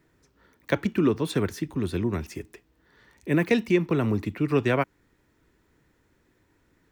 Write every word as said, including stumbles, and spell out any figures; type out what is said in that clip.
Capítulo doce, versículos del uno al siete. En aquel tiempo la multitud rodeaba